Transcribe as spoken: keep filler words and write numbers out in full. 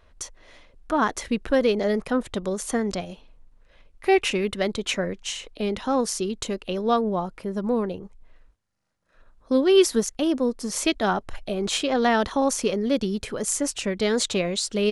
but we put in an uncomfortable Sunday. Gertrude went to church, and Halsey took a long walk in the morning. Louise was able to sit up, and she allowed Halsey and Liddy to assist her downstairs late